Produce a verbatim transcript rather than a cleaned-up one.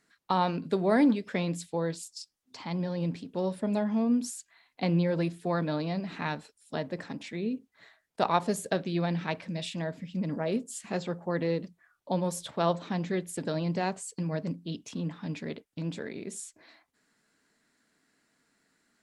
Um, the war in Ukraine's forced ten million people from their homes, and nearly four million have fled the country. The Office of the U N High Commissioner for Human Rights has recorded almost twelve hundred civilian deaths and more than eighteen hundred injuries.